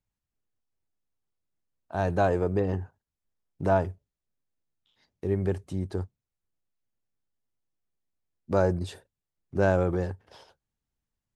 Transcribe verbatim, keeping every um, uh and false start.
Eh, dai, va bene. Dai, era invertito. Vai, dice. Dai, va bene.